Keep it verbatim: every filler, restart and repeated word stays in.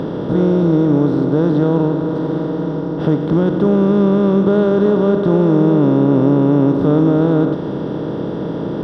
فيه مزدجر حكمة بالغة فما